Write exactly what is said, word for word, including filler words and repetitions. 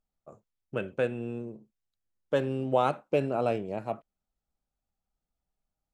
เหมือนเป็นเป็นวัดเป็นอะไรอย่างเงี้ยครับ